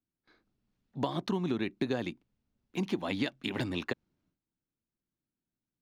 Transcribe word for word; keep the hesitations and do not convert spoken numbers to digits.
ബാത്റൂമിൽ ഒരു എട്ടുകാലി. എനിക്ക് വയ്യ ഇവിടെ നിൽക്കാൻ.